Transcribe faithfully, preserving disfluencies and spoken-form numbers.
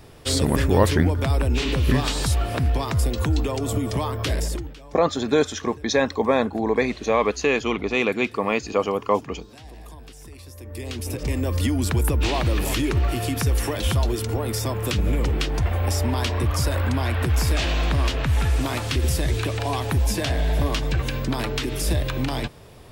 So much for watching. Prantsuse tööstusgruppi Saint-Gobain kuuluv ehituse A B C sulges eile kõik oma Eestis asuvad kauplused.